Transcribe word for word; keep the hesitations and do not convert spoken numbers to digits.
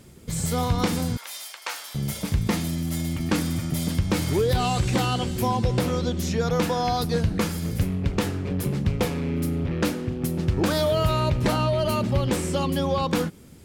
Son, we all kind of fumble through the jitterbug. We were all powered up on some new upper